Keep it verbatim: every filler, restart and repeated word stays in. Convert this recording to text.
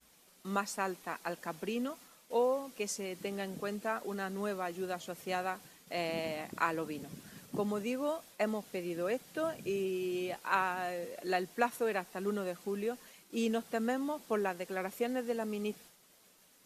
más alta al caprino o que se tenga en cuenta una nueva ayuda asociada eh, al ovino. Como digo, hemos pedido esto y a, la, el plazo era hasta el uno de julio y nos tememos por las declaraciones de la ministra